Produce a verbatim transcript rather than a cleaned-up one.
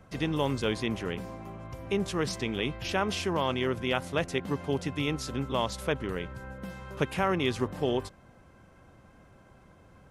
in Lonzo's injury. Interestingly, Shams Charania of The Athletic reported the incident last February. Per Charania's report,